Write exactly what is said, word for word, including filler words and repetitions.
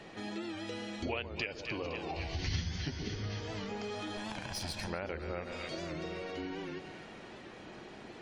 One death blow. This is dramatic, huh?